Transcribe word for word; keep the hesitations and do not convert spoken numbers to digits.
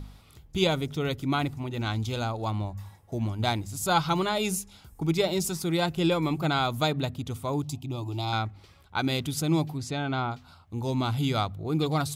Pia Victoria Kimani pamoja na Angela wamo humo ndani. Sasa Harmonize kupitia Insta story yake leo ameamka na vibe la kitofauti kidogo na ametusanua kuhusiana na ngoma hiyo hapo. Wengi walikuwa